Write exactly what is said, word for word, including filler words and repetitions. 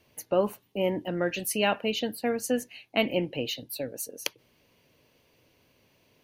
both in emergency outpatient services and inpatient services.